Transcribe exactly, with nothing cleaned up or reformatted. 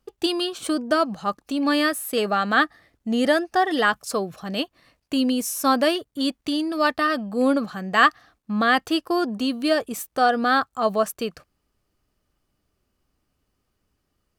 तिमी शुद्ध भक्तिमय सेवामा निरन्तर लाग्छौ भने तिमी सधैँ यी तिनवटा गुणभन्दा माथिको दिव्य स्तरमा अवस्थित